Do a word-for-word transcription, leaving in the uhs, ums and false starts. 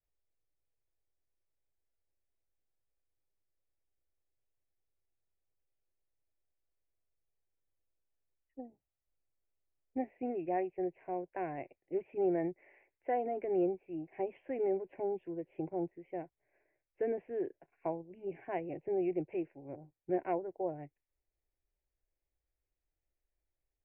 对，那心理压力真的超大哎，尤其你们在那个年纪还睡眠不充足的情况之下，真的是好厉害呀，真的有点佩服了，能熬得过来。